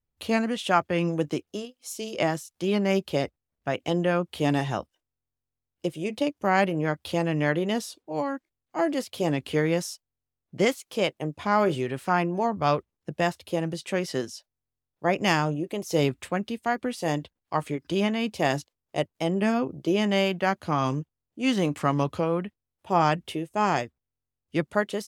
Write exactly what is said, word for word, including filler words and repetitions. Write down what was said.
Cannabis shopping with the E C S D N A Kit by Endo Canna Health. If you take pride in your canna nerdiness or are just canna curious, this kit empowers you to find more about the best cannabis choices. Right now, you can save twenty-five percent off your D N A test at endo D N A dot com using promo code P O D twenty-five. Your purchase